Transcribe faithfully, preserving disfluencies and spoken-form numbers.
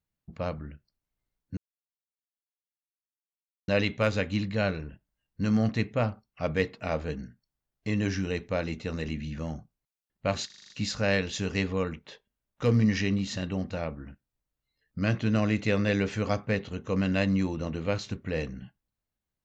coupable. N'allez pas à Gilgal, ne montez pas à Beth-Aven, et ne jurez pas l'Éternel est vivant, parce qu'Israël se révolte comme une génisse indomptable. Maintenant l'Éternel le fera paître comme un agneau dans de vastes plaines.